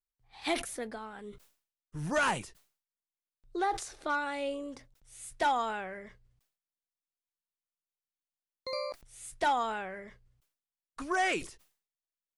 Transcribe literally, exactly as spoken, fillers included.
hexagon. Right! Let's find star. Star. Great!